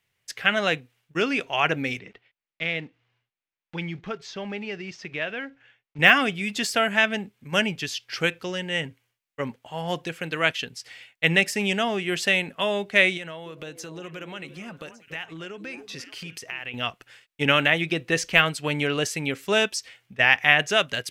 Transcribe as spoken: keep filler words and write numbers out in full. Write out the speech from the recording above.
it's kind of like really automated. And when you put so many of these together, now you just start having money just trickling in from all different directions. And next thing you know, you're saying, oh, okay, you know, but it's a little bit of money. Yeah, but that little bit just keeps adding up. You know, now you get discounts when you're listing your flips. That adds up. That's